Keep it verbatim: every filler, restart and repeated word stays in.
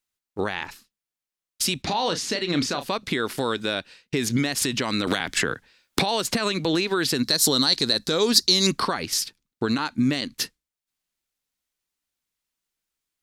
wrath. See, Paul is setting himself up here for the his message on the rapture. Paul is telling believers in Thessalonica that those in Christ were not meant